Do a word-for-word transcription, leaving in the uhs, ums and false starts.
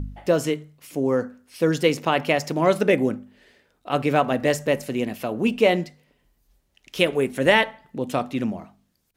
does it for Thursday's podcast. Tomorrow's the big one. I'll give out my best bets for the N F L weekend. Can't wait for that. We'll talk to you tomorrow.